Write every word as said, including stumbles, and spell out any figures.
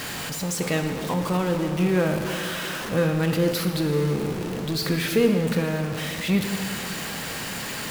l'instant, c'est quand même encore le début, euh, euh, malgré tout, de, de ce que je fais. Donc, euh, j'ai eu